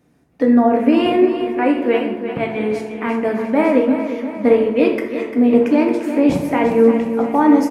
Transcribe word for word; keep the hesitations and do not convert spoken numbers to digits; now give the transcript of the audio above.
The Norwegian right-wing terrorist Anders Behring Breivik made a clenched fist salute upon his